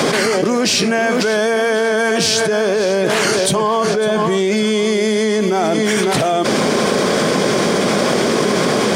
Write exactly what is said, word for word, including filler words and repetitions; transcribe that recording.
روش نوشته تا ببینن